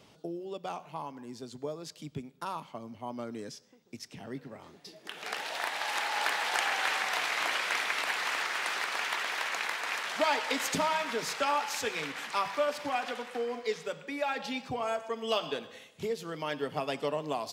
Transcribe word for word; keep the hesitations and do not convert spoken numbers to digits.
all about harmonies as well as keeping our home harmonious. It's Cary Grant. Right, it's time to start singing. Our first choir to perform is the B I G Choir from London. Here's a reminder of how they got on last.